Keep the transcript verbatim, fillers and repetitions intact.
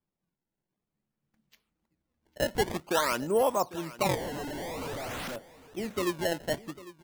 Eccoci qua, nuova puntata Intelligenza